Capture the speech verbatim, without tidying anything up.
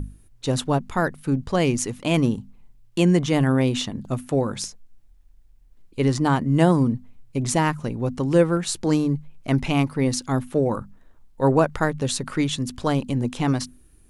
just what part food plays, if any, in the generation of force. It is not known exactly what the liver, spleen, and pancreas are for, or what part their secretions play in the chemistry